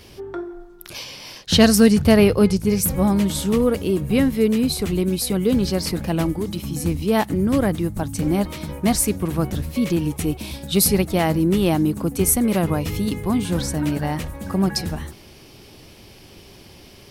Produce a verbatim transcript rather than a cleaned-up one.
Chers auditeurs et auditrices, bonjour et bienvenue sur l'émission Le Niger sur Kalangu diffusée via nos radios partenaires. Merci pour votre fidélité. Je suis Rekia Arimi et à mes côtés Samira Rouafi. Bonjour Samira, comment tu vas?